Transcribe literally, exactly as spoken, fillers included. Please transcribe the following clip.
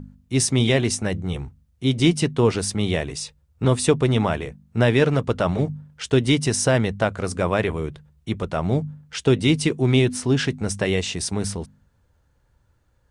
И смеялись над ним, и дети тоже смеялись, но все понимали, наверное потому, что дети сами так разговаривают, и потому, что дети умеют слышать настоящий смысл.